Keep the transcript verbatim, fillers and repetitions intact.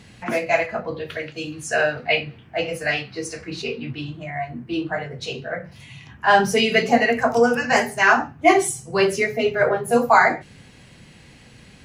I got a couple different things. So I, like I said, I just appreciate you being here and being part of the chamber. Um, so you've attended a couple of events now. Yes. What's your favorite one so far?